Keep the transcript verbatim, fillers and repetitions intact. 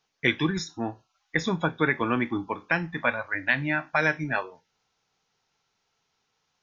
El turismo es un factor económico importante para Renania-Palatinado.